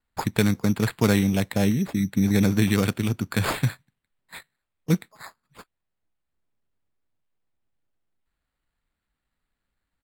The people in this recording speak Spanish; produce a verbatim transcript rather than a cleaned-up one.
Si te lo encuentras por ahí en la calle, si tienes ganas de llevártelo a tu casa. Ok.